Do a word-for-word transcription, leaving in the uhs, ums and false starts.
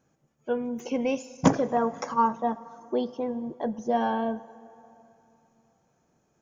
From Canis to Belcata we can observe